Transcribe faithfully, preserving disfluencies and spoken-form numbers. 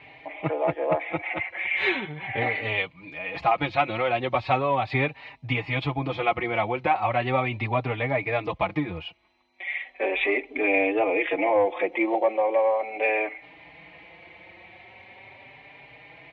Que va, que va. eh, eh, estaba pensando, ¿no? El año pasado, Asier, dieciocho puntos en la primera vuelta, ahora lleva veinticuatro en Lega y quedan dos partidos. Eh, sí, eh, ya lo dije, ¿no? Objetivo cuando hablaban de...